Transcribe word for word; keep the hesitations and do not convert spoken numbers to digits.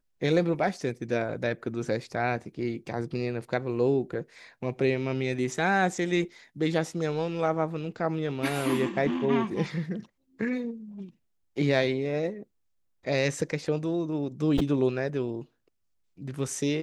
Eu lembro bastante da, da época dos restarts, que, que as meninas ficavam loucas. Uma prima minha disse, ah, se ele beijasse minha mão, não lavava nunca a minha mão, ia cair podre. E aí é, é essa questão do, do, do ídolo, né? Do, de você